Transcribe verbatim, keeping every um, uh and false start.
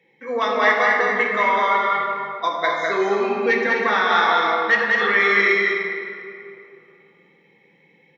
ที่วางไว้ก็ต้องพิกรออกแบบสูงเพื่อเจ้าบ่าวเล่นดนตรี